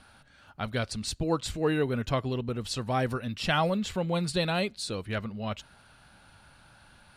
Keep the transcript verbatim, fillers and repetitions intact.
I've got some sports for you. We're going to talk a little bit of Survivor and Challenge from Wednesday night. So if you haven't watched